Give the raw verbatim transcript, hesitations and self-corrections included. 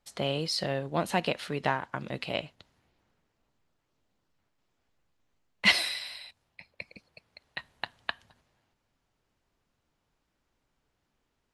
day. So once I get through that, I'm okay.